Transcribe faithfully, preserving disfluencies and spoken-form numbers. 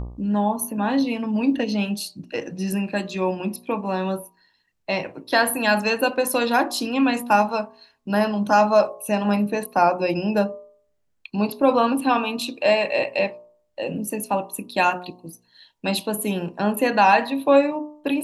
Nossa, imagino, muita gente eh, desencadeou muitos problemas. É, que assim, às vezes a pessoa já tinha, mas estava, né, não estava sendo manifestado ainda. Muitos problemas realmente é, é- é- é- não sei se fala psiquiátricos, mas tipo assim, a ansiedade foi o principal